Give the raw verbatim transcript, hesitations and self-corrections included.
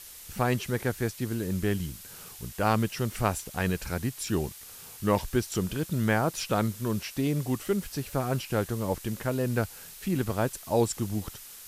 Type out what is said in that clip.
Feinschmecker-Festival in Berlin und damit schon fast eine Tradition. Noch bis zum dritten März standen und stehen gut fünfzig Veranstaltungen auf dem Kalender, viele bereits ausgebucht.